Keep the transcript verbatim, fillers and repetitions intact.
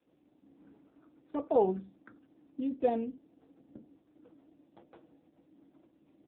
Suppose you can